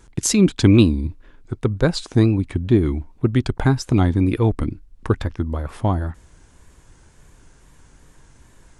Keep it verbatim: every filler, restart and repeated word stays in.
It seemed to me that the best thing we could do would be to pass the night in the open, protected by a fire.